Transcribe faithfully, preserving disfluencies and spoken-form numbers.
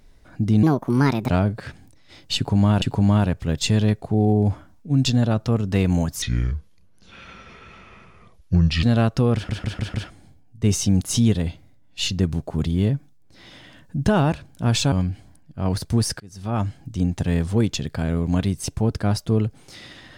din nou cu mare drag și cu mare, și cu mare plăcere cu un generator de emoție. Un generator de simțire și de bucurie, dar, așa au spus câțiva dintre voi cei care urmăriți podcastul,